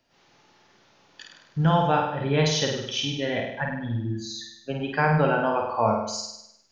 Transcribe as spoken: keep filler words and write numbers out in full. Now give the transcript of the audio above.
Nova riesce ad uccidere Annihilus, vendicando la Nova Corps.